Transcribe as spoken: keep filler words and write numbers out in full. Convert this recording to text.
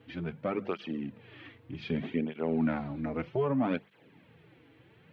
de expertos y, y se generó una, una reforma.